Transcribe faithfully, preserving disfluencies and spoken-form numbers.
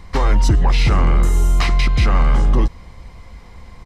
Try and take my shine, sh sh shine. Cause